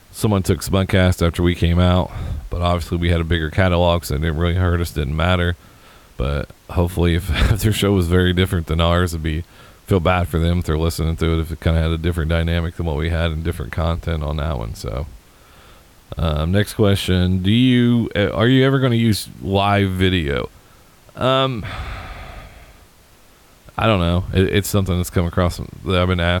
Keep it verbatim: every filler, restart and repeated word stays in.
someone took Smutcast after we came out, but obviously we had a bigger catalog, so it didn't really hurt us, didn't matter. But hopefully if, if their show was very different than ours, it'd be, feel bad for them if they're listening to it, if it kind of had a different dynamic than what we had and different content on that one. So um, next question, do you, are you ever going to use live video? Um, I don't know. It, it's something that's come across that I've been asked